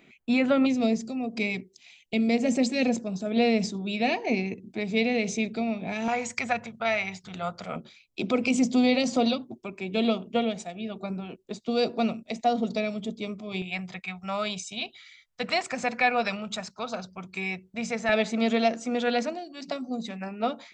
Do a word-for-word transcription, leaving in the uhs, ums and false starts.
Y es lo mismo, es como que en vez de hacerse responsable de su vida, eh, prefiere decir como, ay, es que esa tipa esto y lo otro. Y porque si estuviera solo, porque yo lo, yo lo he sabido, cuando estuve, bueno, he estado soltera mucho tiempo y entre que no y sí, te tienes que hacer cargo de muchas cosas, porque dices, a ver, si mis, rela- si mis relaciones no están funcionando,